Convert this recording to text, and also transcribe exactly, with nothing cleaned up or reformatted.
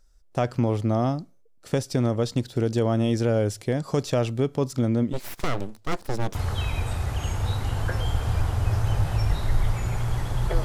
tak można kwestionować niektóre działania izraelskie, chociażby pod względem ich wkładu, tak? To znaczy...